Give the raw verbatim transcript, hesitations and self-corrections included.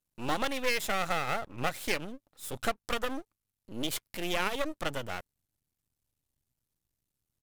मम निवेशाः मह्यं सुखप्रदं निष्क्रियायं प्रददाति।